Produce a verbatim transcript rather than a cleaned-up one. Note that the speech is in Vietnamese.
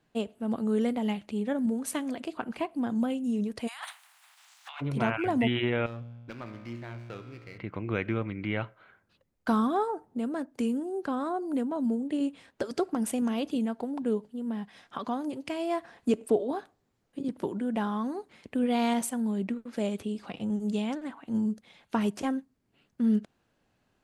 Đẹp và mọi người lên Đà Lạt thì rất là muốn săn lại cái khoảnh khắc mà mây nhiều như thế á. Ơ, nhưng Thì đó mà cũng là một đi ờ, nếu mà mình đi ra sớm như thế thì có người đưa mình đi không? có, nếu mà tiếng có nếu mà muốn đi tự túc bằng xe máy thì nó cũng được, nhưng mà họ có những cái á, dịch vụ á, cái dịch vụ đưa đón, đưa ra xong rồi đưa về thì khoảng giá là khoảng vài trăm. Ừ.